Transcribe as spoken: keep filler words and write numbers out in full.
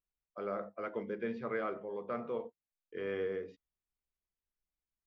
a la, a la competencia real. Por lo tanto, eh,